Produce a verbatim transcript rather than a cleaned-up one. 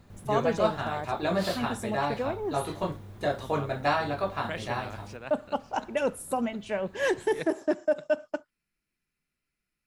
เดี๋ยวมันก็หายครับแล้วมันจะผ่านไปได้ครับเราทุกคนจะทนมันได้แล้วก็ผ่านไปได้ครับ I know it's some intro